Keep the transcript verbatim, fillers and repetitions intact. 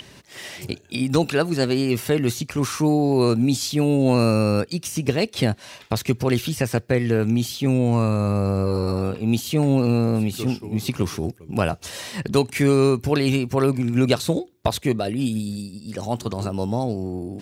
Et, et donc là, vous avez fait le cyclo-show euh, Mission euh, X Y, parce que pour les filles, ça s'appelle Mission euh, Mission euh, Mission cyclo-show. Voilà. Donc euh, pour les pour le, le garçon, parce que bah lui, il, il rentre dans un moment où